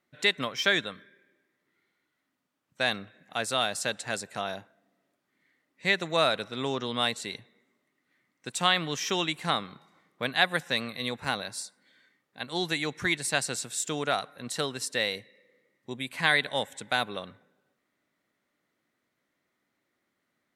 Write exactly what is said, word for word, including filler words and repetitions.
did not show them. Then Isaiah said to Hezekiah, "Hear the word of the Lord Almighty. The time will surely come when everything in your palace and all that your predecessors have stored up until this day will be carried off to Babylon.